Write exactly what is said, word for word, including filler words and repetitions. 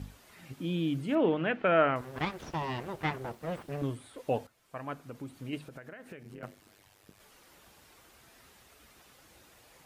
И делал он это раньше, ну, как бы, плюс-минус ок. Формата, допустим, есть фотография, где